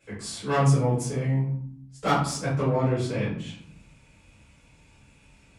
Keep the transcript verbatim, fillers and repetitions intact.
Fix runs an old saying, stops at the water's edge.